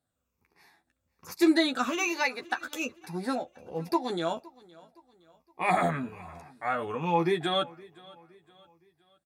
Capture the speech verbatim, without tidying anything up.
그쯤 되니까 할 얘기가 이게 딱히 더 이상 없더군요. 아유, 그러면 어디 저